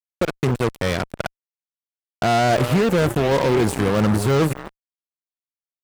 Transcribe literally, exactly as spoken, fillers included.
But it seems okay after that. Uh, hear therefore, O Israel, and observe